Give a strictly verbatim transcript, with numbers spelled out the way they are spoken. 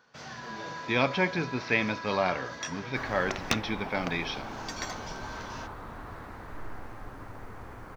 The object is the same as the ladder. Move the cards into the foundation.